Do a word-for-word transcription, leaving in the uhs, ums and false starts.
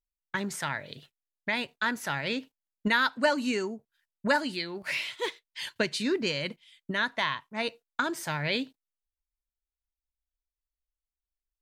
I'm sorry, right? I'm sorry. Not, well, you, well, you, but you did, not that, right? I'm sorry.